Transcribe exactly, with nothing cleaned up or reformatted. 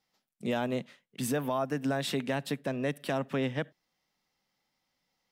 Yani bize vaat edilen şey gerçekten net kar payı hep